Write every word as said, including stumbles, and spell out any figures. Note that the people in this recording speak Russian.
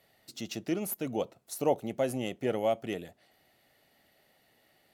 две тысячи четырнадцатый год в срок не позднее первого апреля